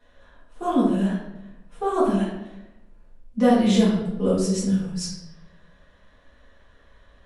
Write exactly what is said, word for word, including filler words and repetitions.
Father, Father. Daddy Jacques blows his nose.